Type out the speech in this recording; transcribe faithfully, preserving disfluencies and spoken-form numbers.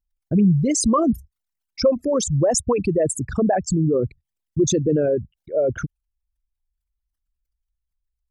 I mean, this month, Trump forced West Point cadets to come back to New York, which had been a, a